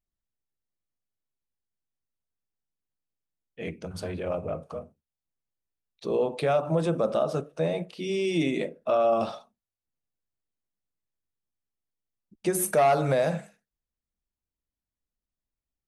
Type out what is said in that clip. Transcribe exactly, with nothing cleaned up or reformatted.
एकदम सही जवाब है आपका। तो क्या आप मुझे बता सकते हैं कि आ, किस काल में